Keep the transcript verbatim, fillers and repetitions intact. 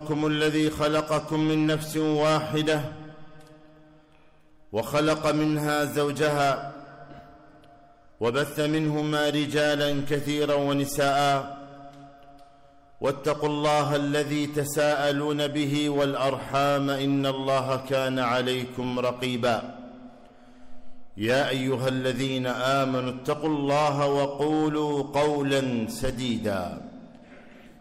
الذي خلقكم من نفس واحدة وخلق منها زوجها وبث منهما رجالا كثيرا ونساء واتقوا الله الذي تساءلون به والأرحام إن الله كان عليكم رقيبا يا أيها الذين آمنوا اتقوا الله وقولوا قولا سديدا